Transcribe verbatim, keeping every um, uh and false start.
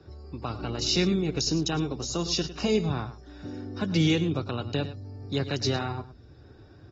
bakala shem ya kesenjam ke besau shir kaiba hadian bakala dep ya kajab